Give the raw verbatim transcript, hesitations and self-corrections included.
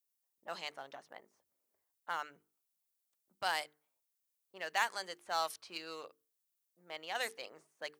no hands-on adjustments. Um, but, you know, that lends itself to many other things, like